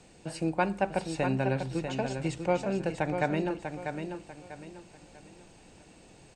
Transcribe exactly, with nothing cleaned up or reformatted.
El cinquanta per cent de les dutxes disposen de tancament automàtic.